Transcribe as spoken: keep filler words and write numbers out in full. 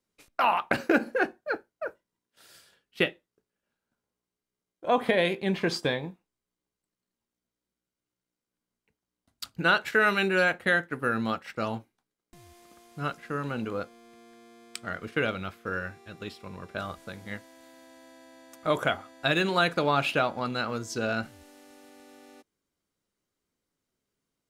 Oh. Shit. Okay, interesting. Not sure I'm into that character very much, though. Not sure I'm into it. Alright, we should have enough for at least one more palette thing here. Okay. I didn't like the washed out one. That was, uh...